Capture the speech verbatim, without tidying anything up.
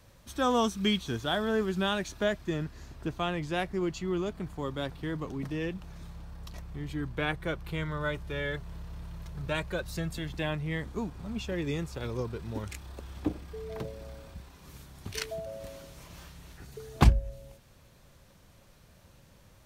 Still a little speechless. I really was not expecting to find exactly what you were looking for back here, but we did. Here's your backup camera right there. Backup sensors down here. Ooh, let me show you the inside a little bit more.